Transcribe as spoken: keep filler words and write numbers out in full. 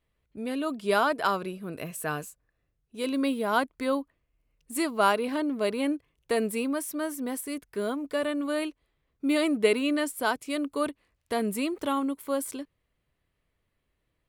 مےٚ لوٚگ یاد آوری ہُند احساس ییٚلہ مےٚ یاد پیوٚو ز واریاہن ؤرین تنظیمس منٛز مےٚ سۭتۍ کٲم کرن وٲلۍ میٲنۍ دیرینہ ساتھین کوٚر تنظیم ترٛاونک فٲصلہٕ۔